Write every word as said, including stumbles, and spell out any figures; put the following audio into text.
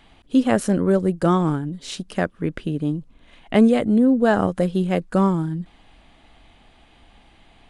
"He hasn't really gone," she kept repeating, and yet knew well that he had gone.